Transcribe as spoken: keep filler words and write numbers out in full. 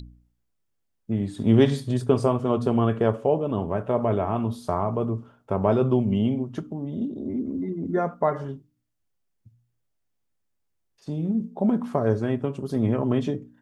Isso. Em vez de descansar no final de semana, que é a folga, não. Vai trabalhar no sábado, trabalha domingo, tipo, e, e a parte. Sim, como é que faz, né? Então, tipo assim, realmente.